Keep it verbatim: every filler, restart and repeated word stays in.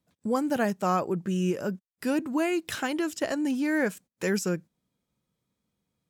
one that I thought would be a good way kind of to end the year if there's a